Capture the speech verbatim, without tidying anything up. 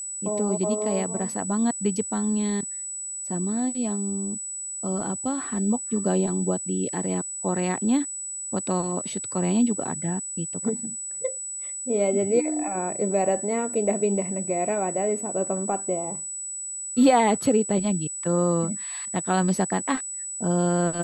gitu. Jadi kayak Oh, berasa banget di Jepangnya. Sama yang eh, apa hanbok juga yang buat di area Koreanya, foto shoot Koreanya juga ada gitu Kak. iya, jadi Mm. eh, ibaratnya pindah-pindah negara padahal di satu tempat ya. Iya ceritanya gitu. Nah kalau misalkan ah eh,